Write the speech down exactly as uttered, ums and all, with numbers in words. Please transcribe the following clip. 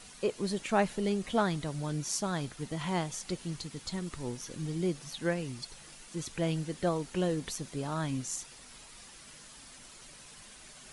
It was a trifle inclined on one side, with the hair sticking to the temples and the lids raised, displaying the dull globes of the eyes.